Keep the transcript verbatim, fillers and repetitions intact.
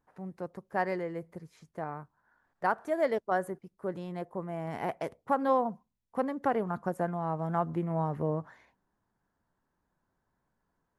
appunto toccare l'elettricità. Datti a delle cose piccoline come è- è- quando, quando impari una cosa nuova, un hobby nuovo,